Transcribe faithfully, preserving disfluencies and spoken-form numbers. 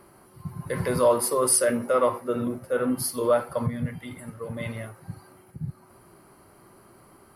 It is also a center of the Lutheran Slovak community in Romania.